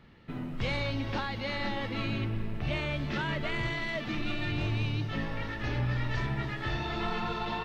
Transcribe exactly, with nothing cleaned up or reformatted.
Dzień panierii, dzień panierii.